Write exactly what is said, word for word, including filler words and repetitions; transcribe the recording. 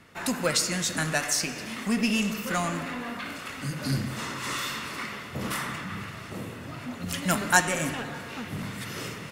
Two questions and that's it. We begin from... No, at the end.